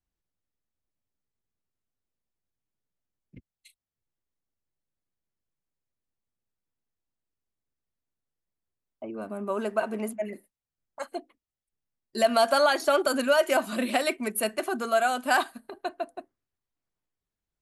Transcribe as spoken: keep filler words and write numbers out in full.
ايوه، ما انا بقول لك بقى بالنسبه ل... لما اطلع الشنطه دلوقتي هوريها لك متستفه دولارات، ها.